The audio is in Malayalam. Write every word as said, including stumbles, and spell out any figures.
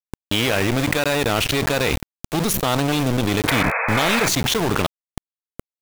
ഈ അഴിമതിക്കാരായ രാഷ്ട്രീയക്കാരെ പൊതുസ്ഥാനങ്ങളിൽ നിന്ന് വിലക്കി നല്ല ശിക്ഷ കൊടുക്കണം.